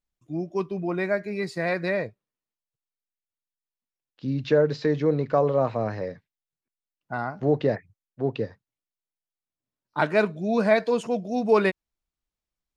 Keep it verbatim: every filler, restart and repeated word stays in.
कुओं को तू बोलेगा कि ये शहद है? कीचड़ से जो निकल रहा है हाँ, वो क्या है? वो क्या है? अगर गू है तो उसको गू बोले।